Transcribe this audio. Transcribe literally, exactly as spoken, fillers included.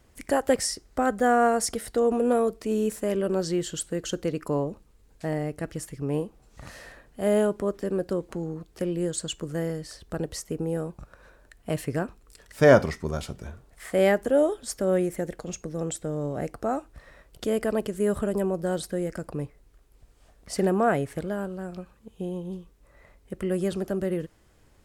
Εντάξει, πάντα σκεφτόμουν ότι θέλω να ζήσω στο εξωτερικό ε, κάποια στιγμή. Ε, οπότε με το που τελείωσα σπουδές πανεπιστήμιο έφυγα. Θέατρο σπουδάσατε? Θέατρο, στο Ιθιατρικών Σπουδών στο ΕΚΠΑ και έκανα και δύο χρόνια μοντάζ στο ΙΕΚΑΚΜΗ. Σινεμά ήθελα, αλλά οι επιλογές μου ήταν περίεργες.